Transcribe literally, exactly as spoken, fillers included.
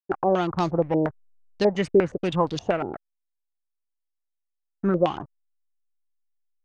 or uncomfortable. They're just basically told to shut up. Move on.